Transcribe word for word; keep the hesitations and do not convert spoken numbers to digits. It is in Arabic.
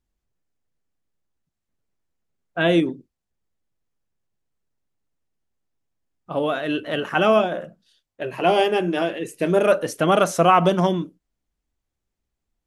ايوه. هو ال- الحلاوه الحلاوه هنا ان استمر استمر الصراع بينهم.